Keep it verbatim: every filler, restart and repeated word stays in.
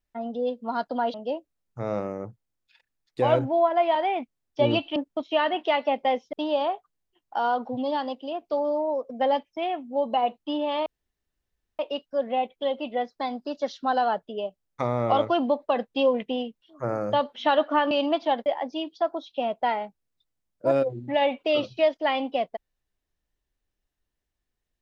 आएंगे वहां तुम आएंगे। हाँ क्या। और वो वाला याद है, जब हम्म। ये ट्रिप कुछ याद है क्या कहता है, सही है अ, घूमने जाने के लिए तो गलत से वो बैठती है, एक रेड कलर की ड्रेस पहनती है, चश्मा लगाती है और हाँ कोई बुक पढ़ती है उल्टी। हाँ। तब शाहरुख खान ट्रेन में चढ़ते अजीब सा कुछ कहता है, वो अ, फ्लर्टेशियस लाइन कहता